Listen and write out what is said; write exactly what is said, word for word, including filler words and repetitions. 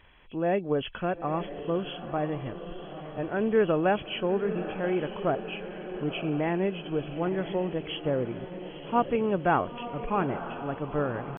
leg was cut off close by the hip, and under the left shoulder he carried a crutch, which he managed with wonderful dexterity, hopping about upon it like a bird.